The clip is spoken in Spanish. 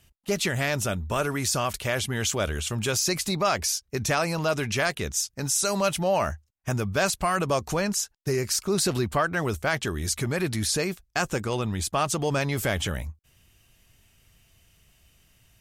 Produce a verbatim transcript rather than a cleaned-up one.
Get your hands on buttery soft cashmere sweaters from just sixty bucks, Italian leather jackets, and so much more. And the best part about Quince, they exclusively partner with factories committed to safe, ethical, and responsible manufacturing.